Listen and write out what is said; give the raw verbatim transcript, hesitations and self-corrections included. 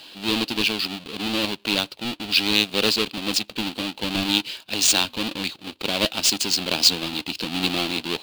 Vieme teda, že už minulého piatku už je v rezortnom medziskupinovom konaní aj zákon o ich úprave a síce zmrazovanie týchto minimálnych dôchodkov.